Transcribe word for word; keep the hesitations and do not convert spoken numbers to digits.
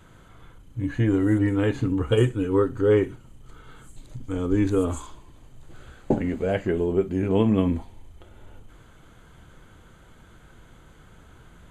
You see they're really nice and bright and they work great. Now these, uh, let me get back here a little bit, these aluminum